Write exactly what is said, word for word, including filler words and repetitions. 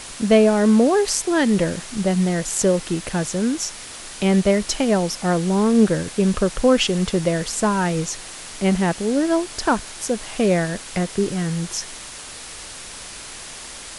They are more slender than their silky cousins, and their tails are longer in proportion to their size and have little tufts of hair at the ends.